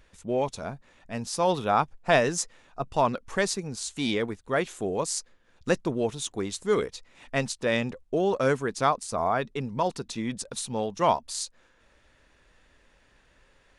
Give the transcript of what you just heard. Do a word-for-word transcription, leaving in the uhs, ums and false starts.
water and soldered up has, upon pressing the sphere with great force, let the water squeeze through it, and stand all over its outside in multitudes of small drops.